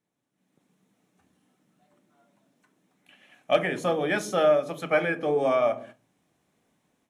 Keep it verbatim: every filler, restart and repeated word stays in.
Okay, so yes, uh, सबसे पहले तो uh,